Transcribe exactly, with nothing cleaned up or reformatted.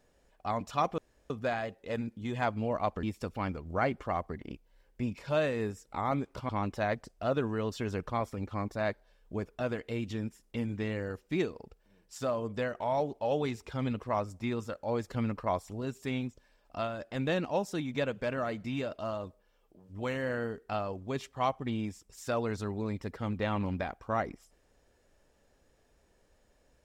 On top of that, and you have more opportunities to find the right property because I'm in contact, other realtors are constantly in contact with other agents in their field. So they're all always coming across deals. They're always coming across listings. Uh, and then also you get a better idea of where, uh, which properties sellers are willing to come down on that price.